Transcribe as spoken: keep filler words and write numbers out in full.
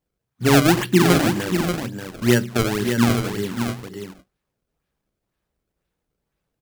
Yet,